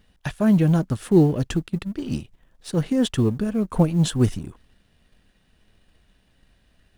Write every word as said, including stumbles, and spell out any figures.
I find you're not the fool I took you to be, so here's to a better acquaintance with you."